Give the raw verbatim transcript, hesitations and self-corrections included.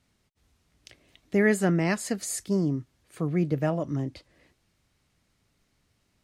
There is a massive scheme for redevelopment.